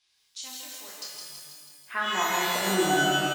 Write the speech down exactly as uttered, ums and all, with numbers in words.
Chapter fourteen. How Matters